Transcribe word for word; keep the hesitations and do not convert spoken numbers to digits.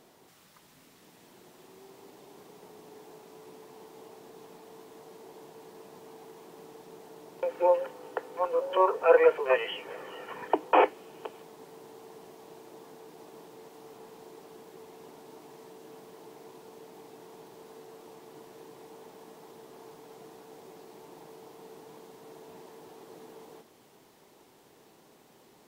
Conductor, arregla sus rayos.